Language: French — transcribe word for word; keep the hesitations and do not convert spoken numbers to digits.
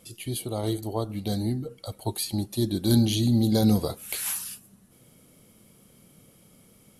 Situé sur la rive droite du Danube, à proximité de Donji Milanovac.